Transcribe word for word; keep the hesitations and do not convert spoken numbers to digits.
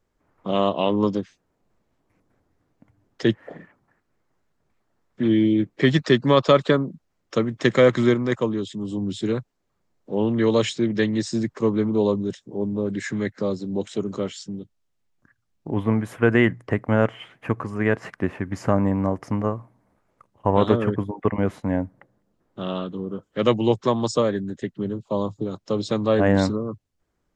Aa, anladım. Tek, e, peki tekme atarken tabii tek ayak üzerinde kalıyorsun uzun bir süre. Onun yol açtığı bir dengesizlik problemi de olabilir. Onu da düşünmek lazım boksörün karşısında. Uzun bir süre değil. Tekmeler çok hızlı gerçekleşiyor. Bir saniyenin altında havada Aha, çok evet. uzun durmuyorsun yani. Aa, doğru. Ya da bloklanması halinde tekmenin falan filan. Tabii sen daha iyi bilirsin Aynen. ama.